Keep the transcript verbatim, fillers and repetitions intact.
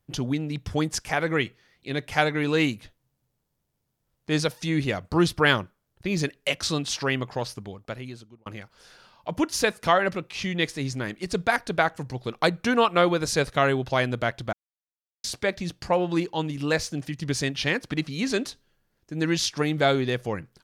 to win the points category in a category league. There's a few here. Bruce Brown. I think he's an excellent stream across the board, but he is a good one here. I put Seth Curry and I put a Q next to his name. It's a back-to-back for Brooklyn. I do not know whether Seth Curry will play in the back-to-back. I expect he's probably on the less than fifty percent chance, but if he isn't, then there is stream value there for him.